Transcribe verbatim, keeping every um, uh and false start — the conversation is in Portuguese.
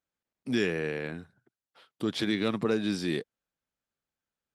É, tô te ligando pra dizer.